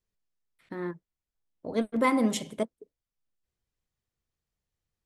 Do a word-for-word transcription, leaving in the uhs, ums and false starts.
ف... وغير بقى ان المشتتات.